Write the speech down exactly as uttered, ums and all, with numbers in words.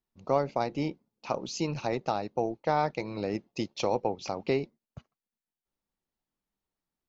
唔該快啲，頭先喺大埔嘉敬里跌左部手機